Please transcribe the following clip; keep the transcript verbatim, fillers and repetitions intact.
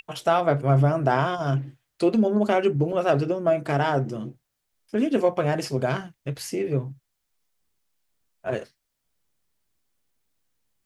Tal, vai, vai vai andar. Todo mundo no cara de bunda, sabe? Todo mundo mal encarado. Falei, gente, eu vou apanhar nesse lugar? Não é possível. Aí,